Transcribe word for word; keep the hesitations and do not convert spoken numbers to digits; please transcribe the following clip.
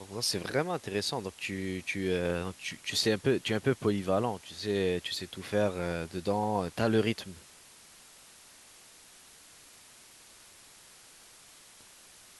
Non, c'est vraiment intéressant. Donc tu, tu, euh, tu, tu sais un peu, tu es un peu polyvalent. Tu sais, tu sais tout faire euh, dedans. T'as le rythme.